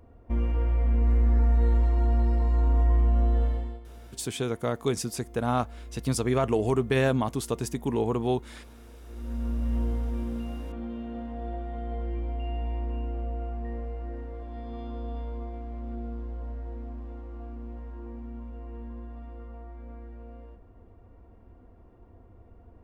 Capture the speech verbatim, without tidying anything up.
Což je taková jako instituce, která se tím zabývá dlouhodobě, má tu statistiku dlouhodobou.